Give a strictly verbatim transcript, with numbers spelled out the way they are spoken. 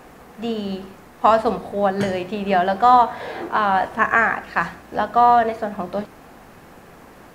ดีพอสมควรเลยทีเดียวแล้วก็สะอาดค่ะแล้วก็ในส่วนของตัว